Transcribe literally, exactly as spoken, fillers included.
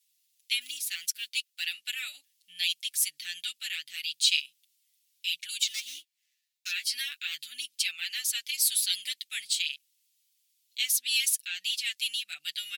તેમની સાંસ્કૃતિક પરંપરાઓ નૈતિક સિદ્ધાંતો પર આધારિત છે. એટલું જ નહીં, આજના આધુનિક જમાના સાથે સુસંગત પણ છે. એસબીએસ આદિજાતિની બાબતોમાં